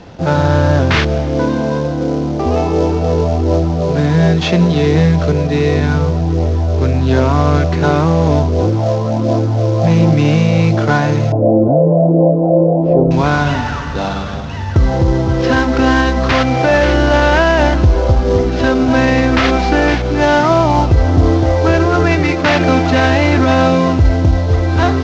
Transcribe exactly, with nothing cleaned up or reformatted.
เหมือนฉันยืนคนเดียวบนยอดเขาไม่มีใครช่วงว่างเปล่าท่ามกลางคนเป็นล้านทำไมรู้สึกเหงาเหมือนว่าไม่มีใครเข้าใจเรา